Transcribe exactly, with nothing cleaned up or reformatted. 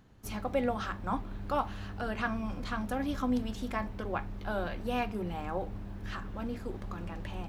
แชร์ก็เป็นโลหะเนาะก็เออทางทางเจ้าหน้าที่เขามีวิธีการตรวจเออแยกอยู่แล้วค่ะว่านี่คืออุปกรณ์การแพทย์